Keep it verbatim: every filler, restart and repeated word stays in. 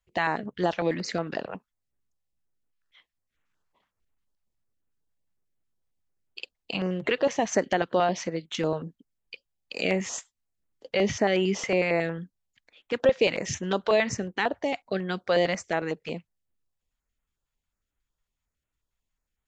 está la Revolución Verde. En- creo que esa se- te la puedo hacer yo. Es, esa dice, ¿qué prefieres? ¿No poder sentarte o no poder estar de pie?